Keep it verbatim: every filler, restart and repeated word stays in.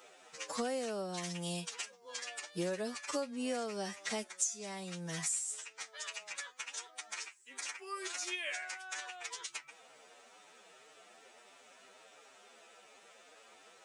声を上げ、喜びを分かち合います。